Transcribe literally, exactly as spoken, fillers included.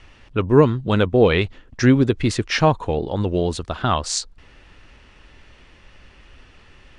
Lebrum, when a boy, drew with a piece of charcoal on the walls of the house.